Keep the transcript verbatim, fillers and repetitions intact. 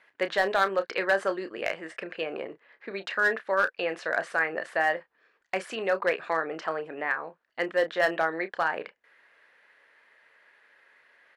The gendarme looked irresolutely at his companion, who returned for answer a sign that said, "I see no great harm in telling him now," and the gendarme replied,